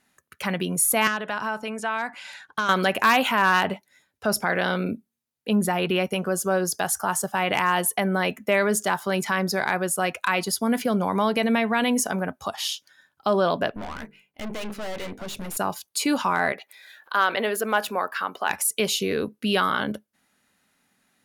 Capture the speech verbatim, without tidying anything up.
kind of being sad about how things are. Um, like I had postpartum anxiety, I think was what was best classified as. And like, there was definitely times where I was like, I just want to feel normal again in my running. So I'm going to push a little bit more. And thankfully I didn't push myself too hard. Um, and it was a much more complex issue beyond